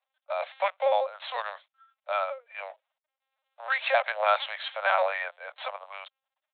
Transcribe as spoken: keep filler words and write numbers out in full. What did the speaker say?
uh, football and sort of, uh, you know, recapping last week's finale and, and some of the moves